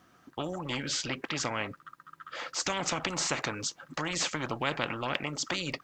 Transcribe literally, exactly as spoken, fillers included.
All new sleek design. Start up in seconds. Breeze through the web at lightning speed.